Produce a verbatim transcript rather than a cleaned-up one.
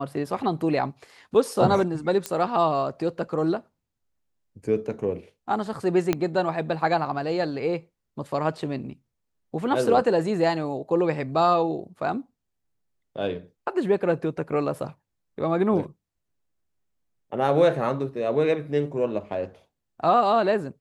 مرسيدس واحنا نطول يا عم. بص انا بالنسبه لي بصراحه تويوتا كرولا. تويوتا كرول. انا شخص بيزك جدا واحب الحاجه العمليه اللي ايه ما تفرهدش مني، وفي نفس حلو. الوقت لذيذه يعني وكله بيحبها وفاهم. ايوه. محدش بيكره التويوتا كرولا صح، يبقى ده- مجنون. انا ابويا كان عنده ابويا جاب اتنين كورولا في حياته. اه اه لازم.